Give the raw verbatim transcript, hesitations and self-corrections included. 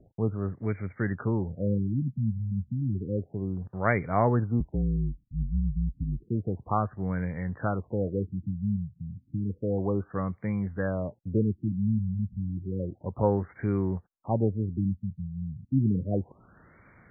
which was which was pretty cool. And he was actually right. I always do things as quick as possible and, and try to stay away from T V. Try to stay away from things that benefit me, like, opposed to how does this benefit me, even in high school.